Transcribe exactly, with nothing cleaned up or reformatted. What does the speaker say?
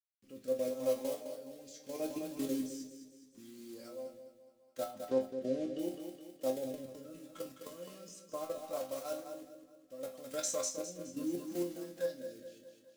Estou trabalhando agora numa escola de inglês e ela está propondo, está montando campanhas para trabalho, para conversação em grupo na internet.